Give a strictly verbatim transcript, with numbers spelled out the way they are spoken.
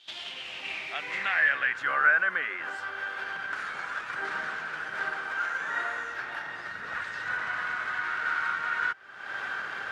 Annihilate your enemies.